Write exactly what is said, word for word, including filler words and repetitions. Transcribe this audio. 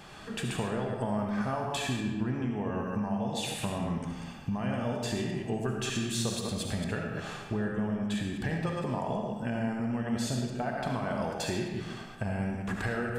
tutorial on how to bring your models from Maya L T over to Substance Painter. We're going to paint up the model, and then we're going to send it back to Maya L T and prepare it